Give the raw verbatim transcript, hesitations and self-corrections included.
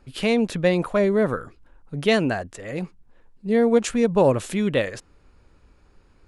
We came to Banquet River again that day, near which we abode a few days.